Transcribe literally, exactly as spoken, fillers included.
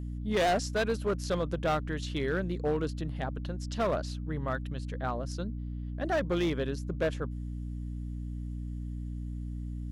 "Yes, that is what some of the doctors here and the oldest inhabitants tell us," remarked Mister Allison, "and I believe it is the better